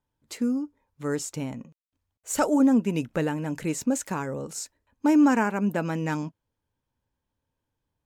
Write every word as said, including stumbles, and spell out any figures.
two, verse ten. Sa unang dinig pa lang ng Christmas carols, may mararamdaman ng